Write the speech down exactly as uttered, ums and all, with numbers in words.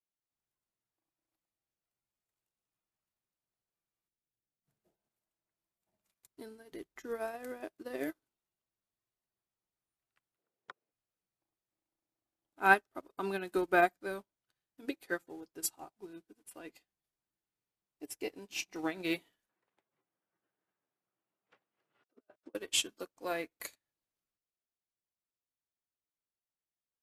And let it dry right there. I probably, I'm gonna go back though and be careful with this hot glue because it's like it's getting stringy. That's what it should look like.